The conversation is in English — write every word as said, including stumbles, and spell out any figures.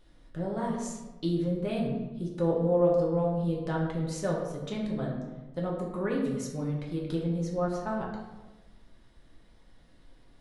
But alas, even then he thought more of the wrong he had done to himself as a gentleman than of the grievous wound he had given his wife's heart.